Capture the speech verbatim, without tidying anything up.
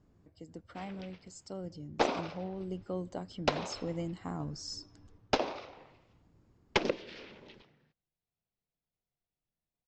Clerk is the primary custodian and holds legal documents within house.